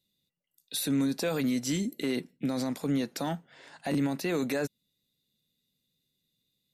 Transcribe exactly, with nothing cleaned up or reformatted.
Ce moteur inédit est, dans un premier temps, alimenté au gaz.